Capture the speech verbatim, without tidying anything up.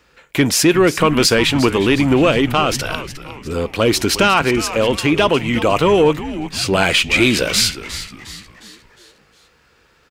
Consider a conversation with a Leading the Way pastor. The place to start is l t w dot org slash Jesus.